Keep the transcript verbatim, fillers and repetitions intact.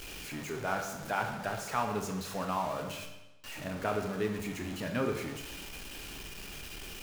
future. That's that that's Calvinism's foreknowledge. And if God doesn't ordain the future, he can't know the future.